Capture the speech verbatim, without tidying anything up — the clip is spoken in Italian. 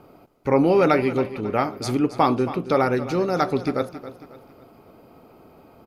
Promuove l'agricoltura, sviluppando in tutta la regione la coltivazione